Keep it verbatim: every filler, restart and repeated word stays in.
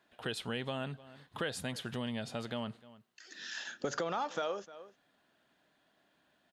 Chris Raybon. Chris, thanks for joining us. How's it going? What's going on, fellas?